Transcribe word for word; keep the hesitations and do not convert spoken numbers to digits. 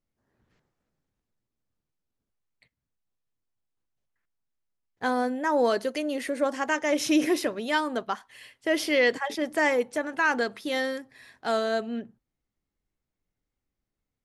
嗯，那我就跟你说说它大概是一个什么样的吧。就是它是在加拿大的偏，呃，嗯